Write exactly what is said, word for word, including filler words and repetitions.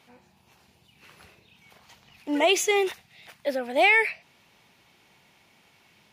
Mason is over there.